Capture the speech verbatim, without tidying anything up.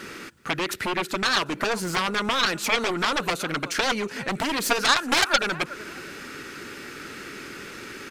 predicts Peter's denial because it's on their mind. Certainly none of us are going to betray you. And Peter says, I'm never going to betray you.